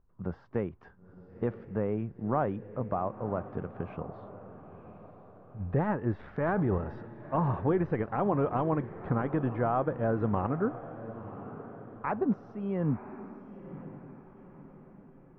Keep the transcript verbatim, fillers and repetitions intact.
the state if they write about elected officials. That is fabulous. Oh, wait a second. I want to, I want to, can I get a job as a monitor? I've been seeing